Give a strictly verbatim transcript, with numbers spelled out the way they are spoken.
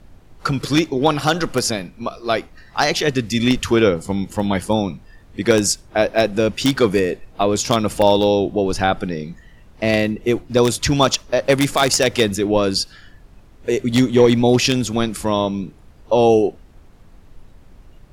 Complete one hundred percent. Like, I actually had to delete Twitter from, from my phone because at, at the peak of it, I was trying to follow what was happening. And it there was too much. Every five seconds, it was, it, you, your emotions went from, oh,